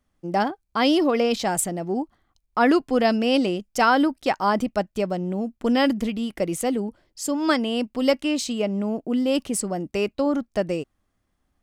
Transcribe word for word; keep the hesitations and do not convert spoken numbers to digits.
The Aihole ಶಾಸನವು ಅಳುಪುರ ಮೇಲೆ ಚಾಲುಕ್ಯ ಆಧಿಪತ್ಯವನ್ನು ಪುನರ್ದೃಢೀಕರಿಸಲು ಸುಮ್ಮನೆ ಪುಲಕೇಶಿಯನ್ನು ಉಲ್ಲೇಖಿಸುವಂತೆ ತೋರುತ್ತದೆ.